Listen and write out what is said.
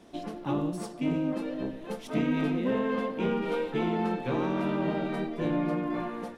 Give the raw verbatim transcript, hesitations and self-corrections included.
Ausgeht, stehe ich im Garten